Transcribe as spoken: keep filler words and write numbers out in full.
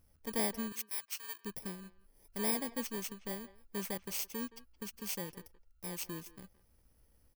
The bad news absolutely came, and now that his news is there, is that the street is deserted, as usual.